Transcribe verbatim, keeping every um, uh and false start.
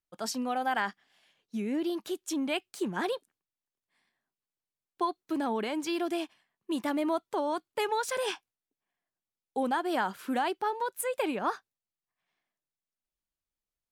お年頃なら油淋キッチンで決まり。ポップなオレンジ色で見た目もとってもおしゃれ。お鍋やフライパンもついてるよ。